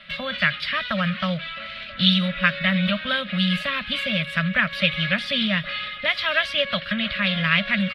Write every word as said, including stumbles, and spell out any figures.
โทษจากชาติตะวันตก อี ยู ผลักดันยกเลิกวีซ่าพิเศษสำหรับเศรษฐีรัสเซียและชาวรัสเซียตกค้างในไทยหลายพัน